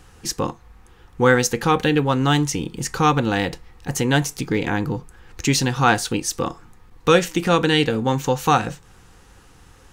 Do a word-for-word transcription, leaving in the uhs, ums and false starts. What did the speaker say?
spot, whereas the Carbon one ninety is carbon layered at a ninety degree angle, producing a higher sweet spot. Both the Carbon one forty-five